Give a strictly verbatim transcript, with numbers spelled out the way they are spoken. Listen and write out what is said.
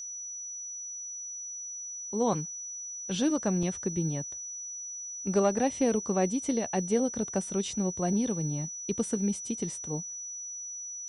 Лон, живо ко мне в кабинет. Голография руководителя отдела краткосрочного планирования и по совместительству